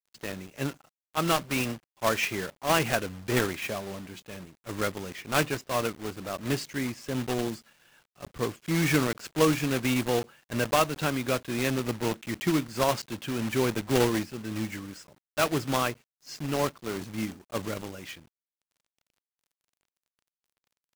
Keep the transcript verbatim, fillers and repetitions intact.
understanding, and I'm not being harsh here. I had a very shallow understanding of Revelation. I just thought it was about mysteries, symbols, a profusion or explosion of evil, and that by the time you got to the end of the book, you're too exhausted to enjoy the glories of the New Jerusalem. That was my snorkeler's view of Revelation.